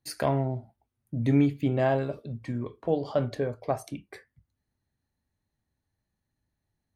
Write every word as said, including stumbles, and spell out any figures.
jusqu'en demi-finale du Pole Hunter Classic.